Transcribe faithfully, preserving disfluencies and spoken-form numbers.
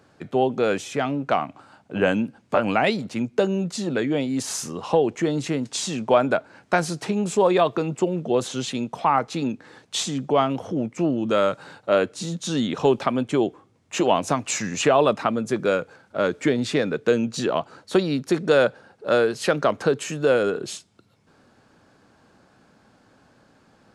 多个香港人本来已经登记了愿意死后捐献器官的，但是听说要跟中国实行跨境器官互助的呃机制以后，他们就去网上取消了他们这个呃捐献的登记啊，所以这个呃香港特区的